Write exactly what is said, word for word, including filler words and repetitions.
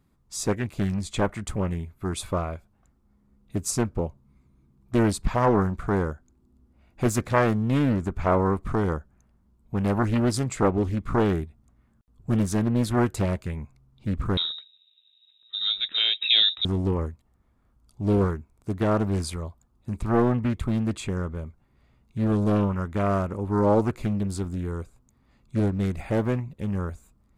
Second Kings chapter twenty, verse five. It's simple. There is power in prayer. Hezekiah knew the power of prayer. Whenever he was in trouble, he prayed. When his enemies were attacking, he prayed to the Lord. Lord, the God of Israel, enthroned between the cherubim, you alone are God over all the kingdoms of the earth. You have made heaven and earth.